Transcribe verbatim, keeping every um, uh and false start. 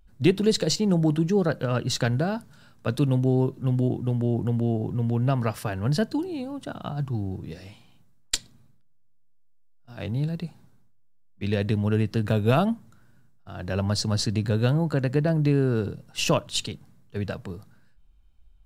Dia tulis kat sini nombor tujuh uh, Iskandar, lepas tu nombor nombor nombor nombor nombor enam Rafan. Mana satu ni? Oh, aduh, yai. Ha, inilah dia. Bila ada moderator gagang, ha, dalam masa-masa dia gagang tu kadang-kadang dia short sikit. Tapi tak apa.